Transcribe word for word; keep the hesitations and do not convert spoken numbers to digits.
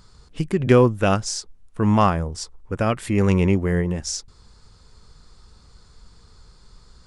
He could go thus for miles without feeling any weariness.